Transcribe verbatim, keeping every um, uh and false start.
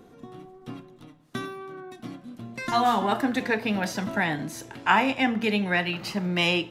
Hello, welcome to Cooking with Some Friends. I am getting ready to make